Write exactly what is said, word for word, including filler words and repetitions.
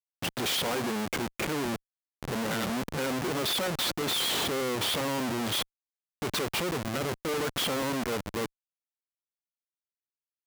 deciding to kill the man. And in a sense, this uh, sound is, it's a sort of metaphoric sound of the